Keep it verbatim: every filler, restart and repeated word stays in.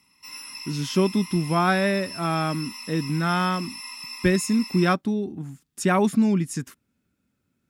Защото това е а, една песен, която цялостно олицетворява